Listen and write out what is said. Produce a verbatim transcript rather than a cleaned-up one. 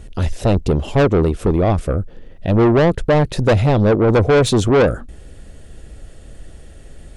I thanked him heartily for the offer, and we walked back to the hamlet where the horses were.